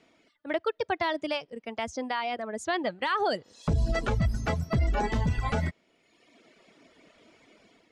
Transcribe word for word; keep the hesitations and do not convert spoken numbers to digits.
നമ്മുടെ കുട്ടിപ്പട്ടാളത്തിലെ ഒരു കണ്ടസ്റ്റന്റ് ആയ നമ്മുടെ സ്വന്തം രാഹുൽ.